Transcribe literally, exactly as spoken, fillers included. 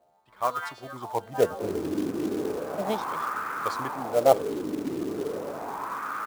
die Karte zu gucken, sofort wieder. Richtig. Das mitten in der Nacht.